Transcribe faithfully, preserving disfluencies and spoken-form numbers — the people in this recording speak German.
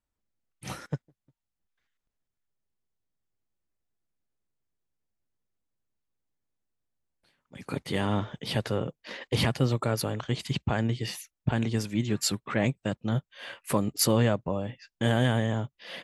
Mein Gott, ja, ich hatte, ich hatte sogar so ein richtig peinliches, peinliches Video zu Crank That, ne? Von Soulja Boy. Ja, ja, ja.